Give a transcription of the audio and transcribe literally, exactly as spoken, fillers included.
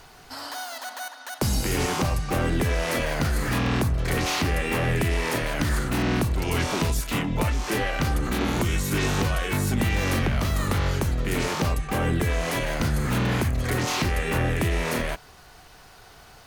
Пиво Олег, качая орех, твой плоский бампер вызывает смех. Пиво Олег, качая орех.